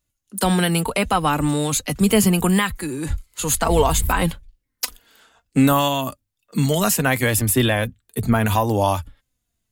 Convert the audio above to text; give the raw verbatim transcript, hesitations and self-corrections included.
tommonen niinku epävarmuus, että miten se niinku näkyy susta ulospäin? No, mulla se näkyy esimerkiksi silleen, että mä en halua